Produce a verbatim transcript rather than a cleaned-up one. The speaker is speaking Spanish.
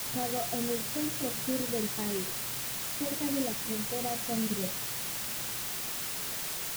Ubicado en el centro-sur del país, cerca de la frontera con Grecia.